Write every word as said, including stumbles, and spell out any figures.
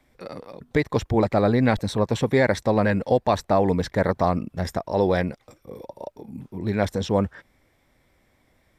pitkospuulla täällä Linnanaisten suolla. Tuossa on vieressä tällainen opastaulu, missä kerrotaan näistä alueen Linnanaisten suon